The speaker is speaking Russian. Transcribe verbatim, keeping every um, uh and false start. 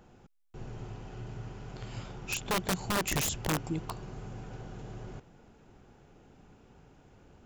что ты хочешь спутник